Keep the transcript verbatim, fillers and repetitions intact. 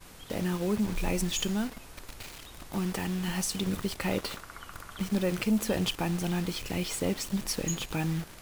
mit einer ruhigen und leisen Stimme. Und dann hast du die Möglichkeit, nicht nur dein Kind zu entspannen, sondern dich gleich selbst mit zu entspannen.